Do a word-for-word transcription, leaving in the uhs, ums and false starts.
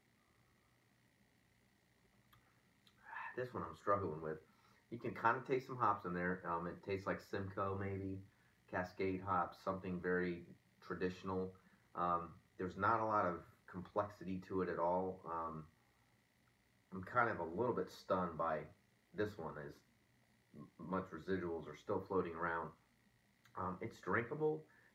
This one I'm struggling with. You can kind of taste some hops in there. Um, it tastes like Simcoe, maybe Cascade hops, something very traditional. Um, there's not a lot of complexity to it at all. Um, I'm kind of a little bit stunned by this one, as much residuals are still floating around. Um, it's drinkable.